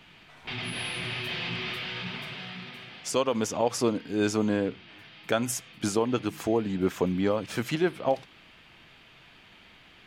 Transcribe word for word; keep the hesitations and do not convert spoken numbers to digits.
Sodom ist auch so, so eine ganz besondere Vorliebe von mir. Für viele auch